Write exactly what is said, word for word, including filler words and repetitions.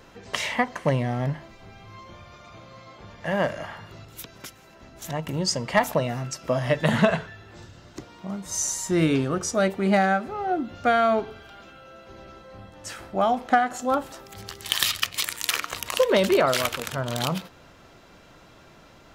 Kecleon? Ugh. I can use some Kecleons, but... let's see. Looks like we have about twelve packs left. So maybe our luck will turn around.